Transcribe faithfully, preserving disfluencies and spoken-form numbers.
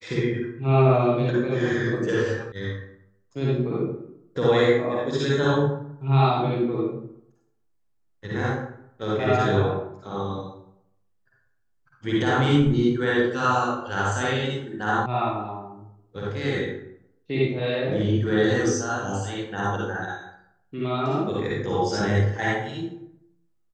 हाँ बिल्कुल बिल्कुल। चलिए, बिल्कुल। तो एक मैं पूछ लेता हूँ, हाँ बिल्कुल। है ना। ओके हाँ चलो। हाँ। अ, विटामिन बी ट्वेल्व का रासायनिक नाम। हाँ हाँ। ओके। ठीक है। बी ट्वेल्व है, उसका रासायनिक नाम बताना है। हाँ। ओके, तो ऑप्शन है थायमीन,